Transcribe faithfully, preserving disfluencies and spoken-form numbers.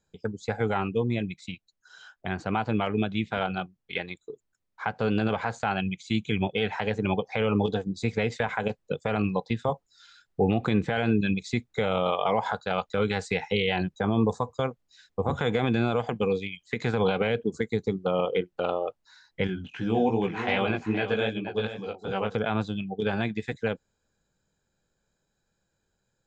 بيحبوا السياح يجوا عندهم هي المكسيك. يعني سمعت المعلومه دي، فانا يعني حتى ان انا بحثت عن المكسيك، الم... ايه الحاجات اللي موجوده حلوه اللي موجوده في المكسيك، لقيت فيها حاجات فعلا لطيفه. وممكن فعلا المكسيك آه، اروحها ك- كوجهه سياحيه. يعني كمان بفكر بفكر جامد ان انا اروح البرازيل. فكره الغابات وفكره ال... ال... الطيور والحيوانات النادره اللي موجوده في الغ- في غابات الامازون الموجوده هناك، دي فكره